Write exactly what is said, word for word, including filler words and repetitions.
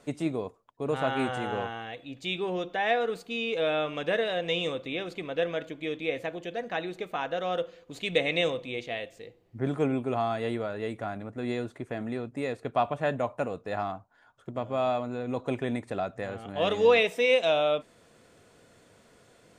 Ichigo, Kurosaki Ichigo. Ichigo होता है और उसकी मदर नहीं होती है, उसकी मदर मर चुकी होती है, ऐसा कुछ होता है ना, खाली उसके फादर और उसकी बहनें होती है शायद से। बिल्कुल बिल्कुल, हाँ यही बात, यही कहानी, मतलब ये उसकी फैमिली होती है, उसके पापा शायद डॉक्टर होते हैं, हाँ उसके पापा मतलब लोकल क्लिनिक चलाते हैं उसमें। और वो ऐसे